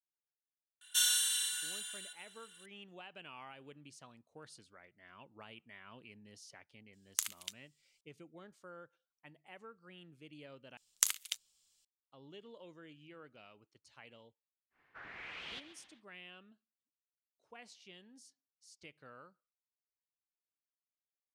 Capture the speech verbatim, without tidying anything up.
If it weren't for an evergreen webinar, I wouldn't be selling courses right now, right now, in this second, in this moment. If it weren't for an evergreen video that I a little over a year ago with the title Instagram Questions Sticker